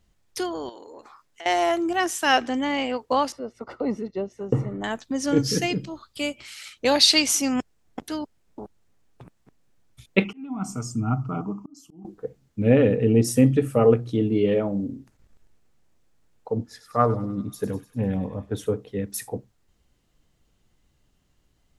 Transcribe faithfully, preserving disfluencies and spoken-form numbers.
Tu é engraçado, né? Eu gosto dessa coisa de assassinato, mas eu não sei por quê. Eu achei assim muito. É que ele é um assassinato água com açúcar, né? Ele sempre fala que ele é um, como que se fala? Um, serial- é, uma pessoa que é psicopata.